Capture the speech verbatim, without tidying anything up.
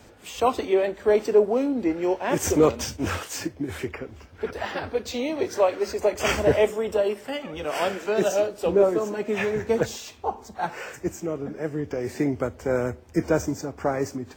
shot at you and created a wound in your abdomen. It's not, not significant. But, but to you, it's like this is like some kind of everyday thing. You know, I'm Werner Herzog, no, the filmmaker who gets shot at. It's not an everyday thing, but uh, it doesn't surprise me, to